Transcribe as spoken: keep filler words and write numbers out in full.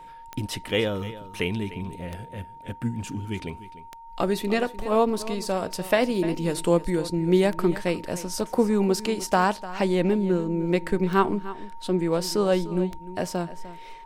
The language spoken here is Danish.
integreret planlægning af, af, af byens udvikling. Og hvis vi netop prøver måske så at tage fat i en af de her store byer sådan mere konkret, altså så kunne vi jo måske starte herhjemme med, med København, som vi jo også sidder i nu. Altså